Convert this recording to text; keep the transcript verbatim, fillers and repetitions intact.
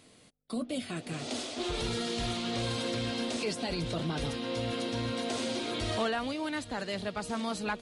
COPE Jaca. Estar informado. Hola, muy buenas tardes. Repasamos la